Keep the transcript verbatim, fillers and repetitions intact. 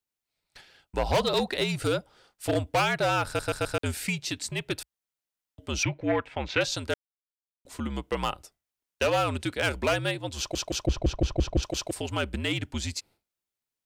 We hadden ook even voor een paar dagen een featured snippet op een zoekwoord van zesendertig volume per maand. Daar waren we natuurlijk erg blij mee, want we scoren volgens mij beneden positie